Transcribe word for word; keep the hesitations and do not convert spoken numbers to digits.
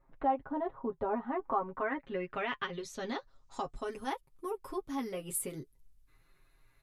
কাৰ্ডখনত সুতৰ হাৰ কম কৰাক লৈ কৰা আলোচনা সফল হোৱাত মোৰ খুব ভাল লাগিছিল।